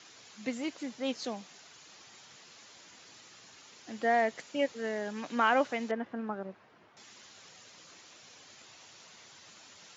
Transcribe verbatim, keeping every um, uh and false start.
بزيت الزيتون ده كتير معروف عندنا في المغرب.